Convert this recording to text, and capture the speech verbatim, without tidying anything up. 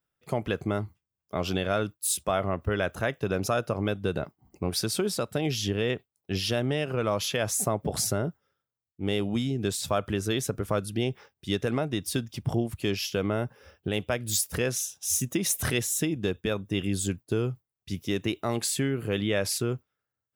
Complètement. En général, tu perds un peu la track, tu as de la misère à te remettre dedans. Donc, c'est sûr et certain que je dirais jamais relâcher à cent pour cent, mais oui, de se faire plaisir, ça peut faire du bien. Puis il y a tellement d'études qui prouvent que justement, l'impact du stress, si tu es stressé de perdre tes résultats, puis que tu es anxieux relié à ça,